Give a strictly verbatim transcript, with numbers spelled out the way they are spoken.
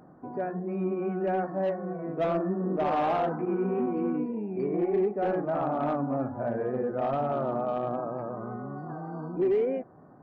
कनीर है गंगा की, एक नाम है राम। एक